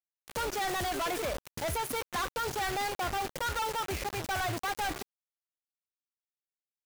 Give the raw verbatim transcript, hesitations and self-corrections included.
চেয়ারম্যানের বাড়িতে এসএসসি প্রাক্তন চেয়ারম্যান তথা উত্তরবঙ্গ বিশ্ববিদ্যালয়ের উপাচার্য